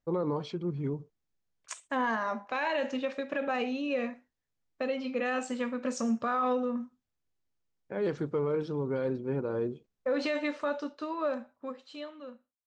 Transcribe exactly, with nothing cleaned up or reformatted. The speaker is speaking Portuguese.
Zona Norte do Rio. Ah, para, tu já foi pra Bahia? Para de graça, já foi pra São Paulo? Aí eu fui pra vários lugares, verdade. Eu já vi foto tua curtindo.